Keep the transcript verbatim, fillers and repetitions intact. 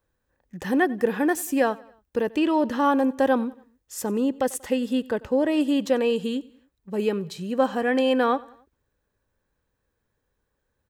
धनग्रहणस्य प्रतिरोधानन्तरं समीपस्थैः कठोरैः जनैः वयं जीवहरणेन